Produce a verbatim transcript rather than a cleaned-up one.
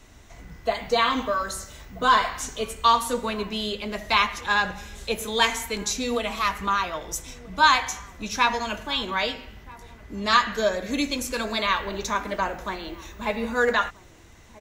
that downburst, but it's also going to be in the fact of it's less than two and a half miles. But you travel on a plane, right? Not good. Who do you think is going to win out when you're talking about a plane? Have you heard about